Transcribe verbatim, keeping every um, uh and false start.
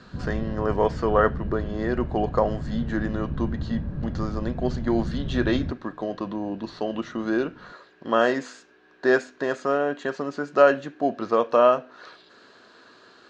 sem levar o celular pro banheiro, colocar um vídeo ali no YouTube que muitas vezes eu nem consegui ouvir direito por conta do, do som do chuveiro, mas tem essa, tinha essa necessidade de, pô, precisava estar